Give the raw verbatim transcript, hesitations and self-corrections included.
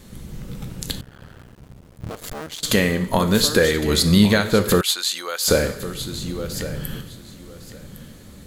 The first game on this day was Niigata versus U S A.